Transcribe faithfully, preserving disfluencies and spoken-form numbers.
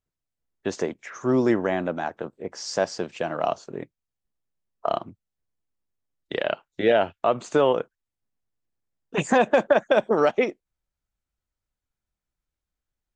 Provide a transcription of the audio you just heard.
just a truly random act of excessive generosity. Um, yeah, yeah, I'm still right.